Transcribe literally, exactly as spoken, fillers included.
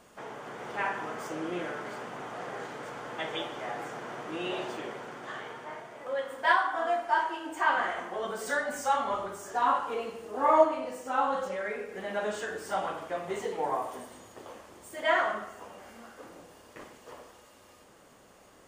Cat looks in the mirror. I hate cats. Me too. Well, it's about motherfucking time. Well, if a certain someone would stop getting thrown into solitary, then another certain someone could come visit more often. Sit down.